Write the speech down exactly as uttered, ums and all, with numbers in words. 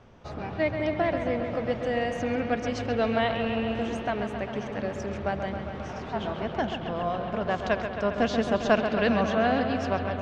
Jak najbardziej. Kobiety są już bardziej świadome i korzystamy z takich teraz już badań. Panowie też, bo brodawczak to też jest obszar, który może ich złapać.